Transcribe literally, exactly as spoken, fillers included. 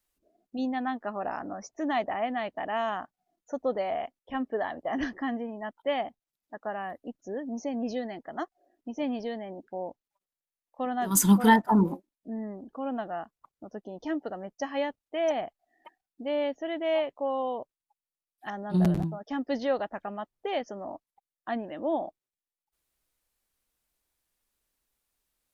みんななんかほら、あの、室内で会えないから、外でキャンプだみたいな感じになって、だから、いつ ?にせんにじゅうねんかな ?にせんにじゅうねんにこう、コロナ、でもそのくらいかも。うん、コロナが、の時にキャンプがめっちゃ流行って、で、それで、こう、あ、なんだろうな、うん、そのキャンプ需要が高まって、その、アニメも、